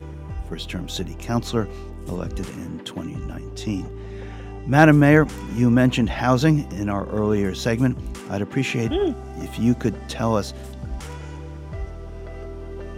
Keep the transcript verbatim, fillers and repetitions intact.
first-term city councilor, elected in twenty nineteen. Madam Mayor, you mentioned housing in our earlier segment. I'd appreciate mm. if you could tell us